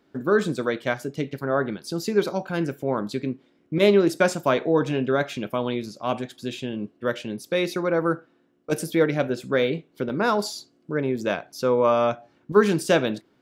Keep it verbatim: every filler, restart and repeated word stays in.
versions of Raycast that take different arguments. You'll see there's all kinds of forms. You can manually specify origin and direction if I want to use this object's position and direction in space or whatever. But since we already have this ray for the mouse, we're going to use that. So uh, version seven